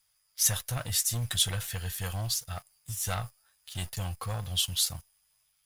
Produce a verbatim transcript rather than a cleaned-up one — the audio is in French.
Certains estiment que cela fait référence à Isa qui était encore dans son sein.